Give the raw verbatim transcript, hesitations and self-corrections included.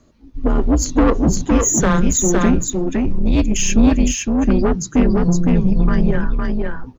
ubwisanzure n'iri shuri ryubatswe mu mirima yabo.